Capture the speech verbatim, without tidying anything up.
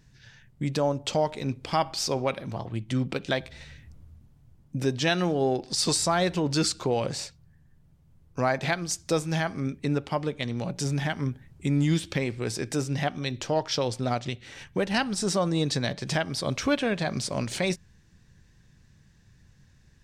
We don't talk in pubs or what. Well, we do, but like the general societal discourse, right, happens doesn't happen in the public anymore. It doesn't happen in newspapers. It doesn't happen in talk shows largely. Where it happens is on the internet. It happens on Twitter. It happens on Facebook.